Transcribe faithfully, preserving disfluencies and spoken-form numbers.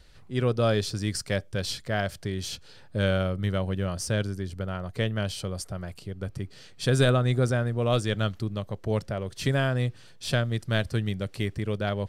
iroda és az iksz kettes Kft. Is, mivel hogy olyan szerződésben állnak egymással, aztán meghirdetik. És ezzel ellen igazániból azért nem tudnak a portálok csinálni semmit, mert hogy mind a két irodával